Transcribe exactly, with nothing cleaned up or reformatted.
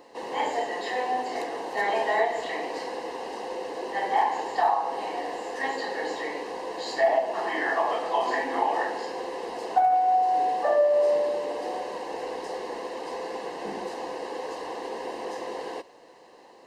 This is a train to thirty-third Street. The next stop is Christopher Street. Stand clear of the closing doors.